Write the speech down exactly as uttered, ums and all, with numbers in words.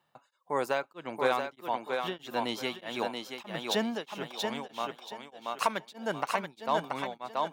或者在各种各样的地方认识的那些研友，那些研友真的是朋友吗？他们真的拿你当朋友吗？